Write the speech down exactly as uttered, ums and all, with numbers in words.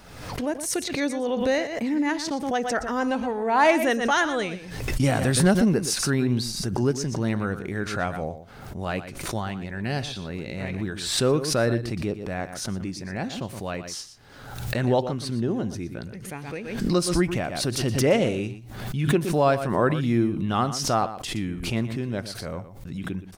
Let's switch gears a little bit. International flights are on the horizon, finally. Yeah, there's nothing that screams the glitz and glamour of air travel like flying internationally, and we are so excited to get back some of these international flights and welcome some new ones even. Exactly. Let's recap. So today, you can fly from R D U nonstop to Cancun, Mexico. You can